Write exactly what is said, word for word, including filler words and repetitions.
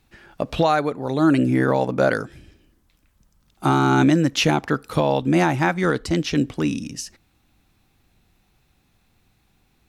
apply what we're learning here, all the better. I'm in the chapter called, May I Have Your Attention, Please?